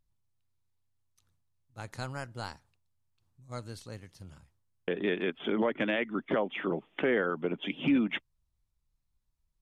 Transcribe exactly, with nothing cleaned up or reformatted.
by Conrad Black. More of this later tonight. It, it's like an agricultural fair, but it's a huge